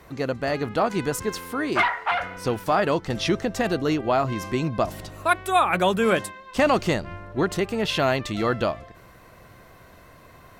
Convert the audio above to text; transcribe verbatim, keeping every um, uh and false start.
get a bag of doggy biscuits free, so Fido can chew contentedly while he's being buffed. Hot dog, I'll do it. Kennelkin, we're taking a shine to your dog.